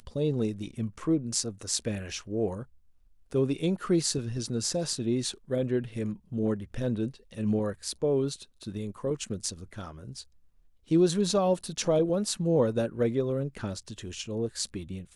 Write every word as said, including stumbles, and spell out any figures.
plainly the imprudence of the Spanish War, though the increase of his necessities rendered him more dependent and more exposed to the encroachments of the Commons, he was resolved to try once more that regular and constitutional expedient